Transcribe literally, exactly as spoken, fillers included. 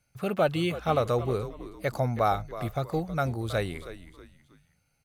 फोरबादि हालोदावबो एखम्बा बिफाखौ नांगौ जायो।